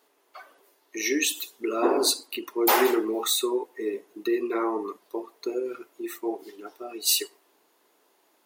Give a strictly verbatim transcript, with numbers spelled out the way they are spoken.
Just Blaze, qui produit le morceau, et Denaun Porter y font une apparition.